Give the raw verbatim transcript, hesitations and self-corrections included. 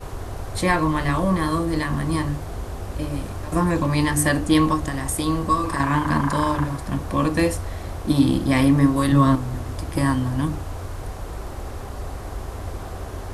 Llega como a la una, dos de la mañana. Eh, capaz me conviene hacer tiempo hasta las cinco que arrancan todos los transportes y, y ahí me vuelvo a donde me estoy quedando, ¿no?